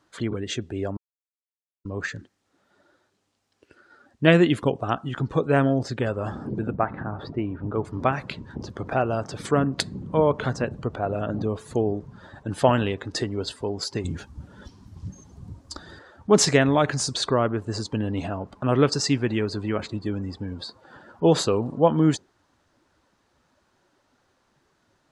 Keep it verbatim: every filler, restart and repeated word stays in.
see where they should be on motion. Now that you've got that, you can put them all together with the back half sleeve and go from back to propeller to front, or cut out the propeller and do a full, and finally a continuous full sleeve. Once again, like and subscribe if this has been any help, and I'd love to see videos of you actually doing these moves. Also, what moves